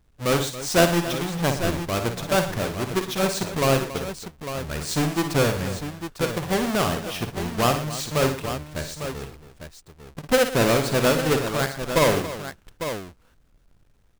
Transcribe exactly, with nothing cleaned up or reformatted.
Most savagely happy by the tobacco with which I supplied them, and they soon determined that the whole night should be one smoking festival. The poor fellows had only a cracked bowl,